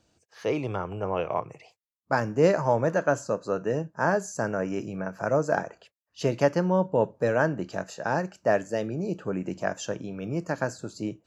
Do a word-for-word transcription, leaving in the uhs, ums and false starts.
خیلی ممنونم آقای قامری. بنده حامد قصابزاده از صنایع ایمن فراز ارگ. شرکت ما با برند کفش ارگ در زمینه تولید کفش‌های ایمنی تخصصی